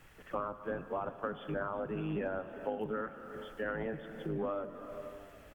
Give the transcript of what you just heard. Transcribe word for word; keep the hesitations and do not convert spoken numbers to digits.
confident, a lot of personality, uh, older, experience to uh,